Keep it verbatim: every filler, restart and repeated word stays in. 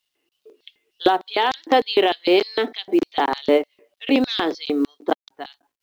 La pianta di Ravenna capitale rimase immutata.